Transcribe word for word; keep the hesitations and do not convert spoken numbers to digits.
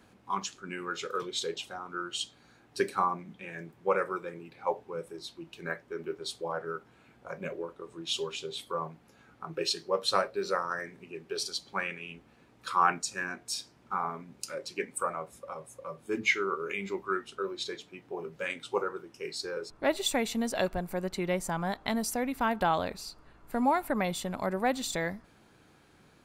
entrepreneurs or early stage founders to come, and whatever they need help with is we connect them to this wider uh, network of resources, from um, basic website design, again, business planning, content, um, uh, to get in front of, of, of venture or angel groups, early stage people, banks, whatever the case is. Registration is open for the two-day summit and is thirty-five dollars. For more information or to register,